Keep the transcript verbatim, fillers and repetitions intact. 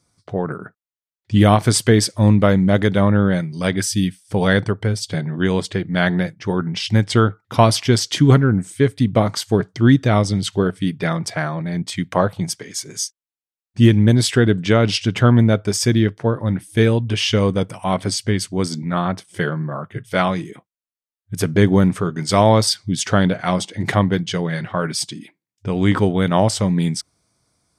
Porter. The office space owned by mega-donor and legacy philanthropist and real estate magnate Jordan Schnitzer cost just two hundred fifty bucks for three thousand square feet downtown and two parking spaces. The administrative judge determined that the city of Portland failed to show that the office space was not fair market value. It's a big win for Gonzalez, who's trying to oust incumbent Joanne Hardesty. The legal win also means